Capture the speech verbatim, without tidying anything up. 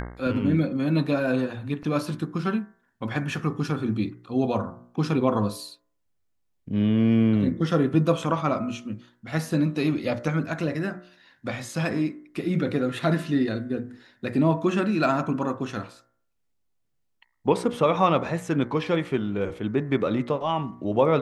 آه، بما بما انك جا- جبت بقى سيره الكشري، ما بحبش اكل الكشري في البيت، هو بره كشري بره بس. لكن امم. كشري البيت ده بصراحه لا، مش بحس ان انت ايه يعني بتعمل اكله كده، بحسها ايه كئيبه كده، مش عارف ليه يعني بجد. لكن هو الكشري لا، انا هاكل بره الكشري احسن. بص بصراحة أنا بحس إن الكشري في ال- في البيت بيبقى ليه طعم، وبره